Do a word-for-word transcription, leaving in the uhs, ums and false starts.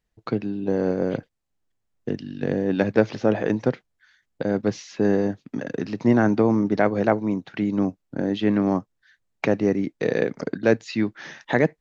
ال ال الأهداف لصالح إنتر. آه، بس آه، الاتنين عندهم بيلعبوا هيلعبوا مين؟ تورينو، آه، جينوا، كالياري، آه، لاتسيو، حاجات